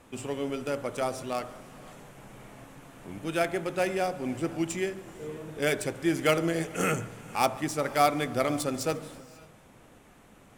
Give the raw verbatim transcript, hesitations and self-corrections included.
दूसरों को मिलता है पचास लाख। उनको जाके बताइए, आप उनसे पूछिए। छत्तीसगढ़ में आपकी सरकार ने एक धर्म संसद